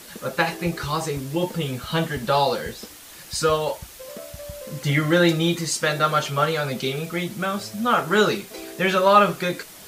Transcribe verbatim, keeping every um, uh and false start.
but that thing costs a whooping one hundred dollars. So, do you really need to spend that much money on a gaming grade mouse? Not really. There's a lot of good